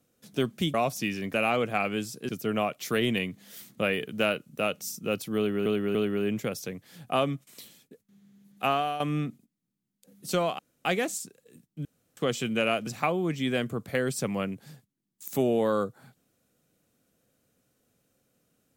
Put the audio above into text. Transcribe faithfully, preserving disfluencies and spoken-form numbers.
their peak off season that I would have is, is that they're not training. Like that, that's, that's really, really, really, really interesting. Um, um, so I guess the question that I, is how would you then prepare someone for